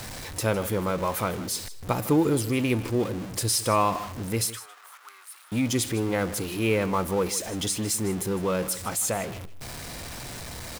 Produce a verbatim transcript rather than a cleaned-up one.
turn off your mobile phones. But I thought it was really important to start this talk with you just being able to hear my voice and just listening to the words I say.